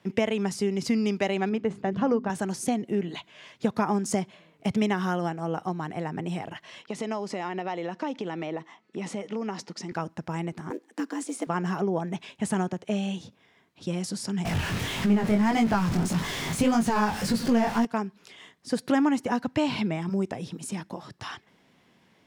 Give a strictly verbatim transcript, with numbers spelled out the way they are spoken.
perimäsynni, synnin perimä, miten sitä nyt haluukaan sanoa sen ylle, joka on se, että minä haluan olla oman elämäni Herra. Ja se nousee aina välillä kaikilla meillä ja se lunastuksen kautta painetaan takaisin se vanha luonne ja sanotaan, että ei, Jeesus on Herra. Minä teen hänen tahtonsa. Silloin sä, susta tulee, aika, susta tulee monesti aika pehmeä muita ihmisiä kohtaan.